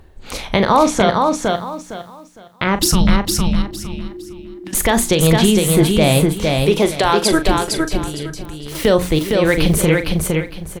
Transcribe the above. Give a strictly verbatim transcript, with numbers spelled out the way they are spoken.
And also, and also, also, also, absolutely, absolutely, absolutely disgusting in Jesus' day, day because dogs because were dogs were considered filthy. They were considered considered considered.